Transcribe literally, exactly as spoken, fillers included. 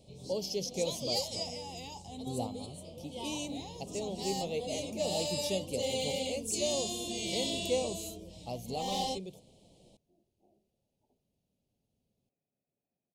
או שיש כאוס באתר. למה? כי אם אתם אומרים הרי אין כאוס, ראיתי צ'רקי, אין כאוס, אין כאוס, אז למה אנשים בתחום?